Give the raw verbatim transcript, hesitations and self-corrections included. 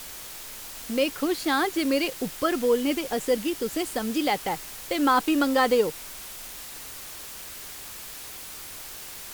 में खुश आं जे मेरे उप्पर बोलने दे असर गी तुसें समझी लैता ऐ ते माफी मंगा दे ओ।